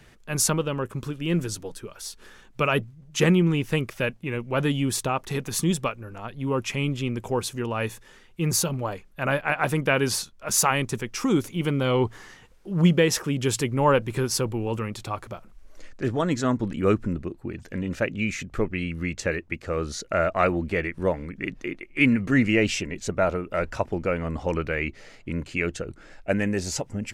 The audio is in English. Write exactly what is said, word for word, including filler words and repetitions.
and some of them are completely invisible to us. But I genuinely think that, you know, whether you stop to hit the snooze button or not, you are changing the course of your life in some way. And I, I think that is a scientific truth, even though we basically just ignore it because it's so bewildering to talk about. There's one example that you open the book with, and in fact you should probably retell it because uh, I will get it wrong. It, it, in abbreviation, it's about a, a couple going on holiday in Kyoto, and then there's a supplementary